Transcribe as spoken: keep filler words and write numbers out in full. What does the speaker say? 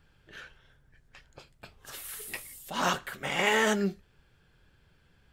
Fuck, man.